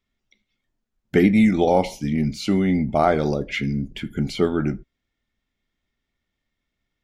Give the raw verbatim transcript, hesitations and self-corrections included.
Beattie lost the ensuing by-election to Conservative